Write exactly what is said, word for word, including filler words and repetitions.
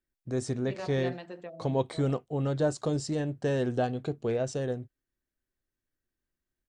decirle Y que rápidamente te van a como que uno, responder. uno ya es consciente del daño que puede hacer, en-